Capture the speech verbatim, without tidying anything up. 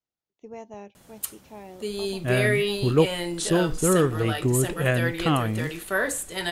ddiweddar wedi cael. The very end so of December, like December thirtieth or thirty-first, and